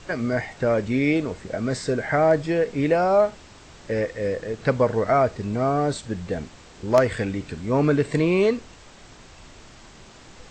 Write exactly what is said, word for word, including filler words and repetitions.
محتاجين وفي أمس الحاجة إلى تبرعات الناس بالدم. الله يخليكم. يوم الاثنين